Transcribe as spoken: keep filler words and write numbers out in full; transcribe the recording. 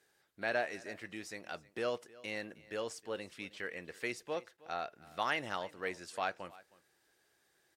Meta is introducing a built-in bill splitting feature into Facebook. Uh, Vine Health raises five point